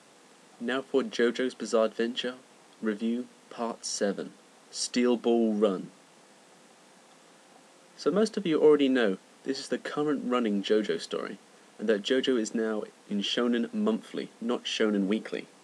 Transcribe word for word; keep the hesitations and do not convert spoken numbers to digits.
Now for JoJo's Bizarre Adventure Review Part seven, Steel Ball Run. So most of you already know this is the current running JoJo story, and that JoJo is now in Shonen Monthly, not Shonen Weekly.